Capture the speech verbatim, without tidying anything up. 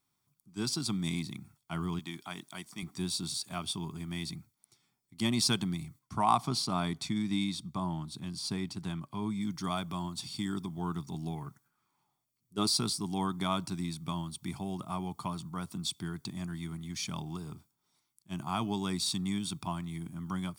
this is amazing. I really do. I, I think this is absolutely amazing. Again, he said to me, prophesy to these bones and say to them, O you dry bones, hear the word of the Lord. Thus says the Lord God to these bones, behold, I will cause breath and spirit to enter you, and you shall live. And I will lay sinews upon you and bring up